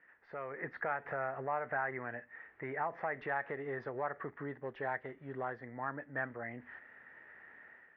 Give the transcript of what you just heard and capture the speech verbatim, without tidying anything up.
So it's got uh, a lot of value in it. The outside jacket is a waterproof breathable jacket utilizing Marmot membrane.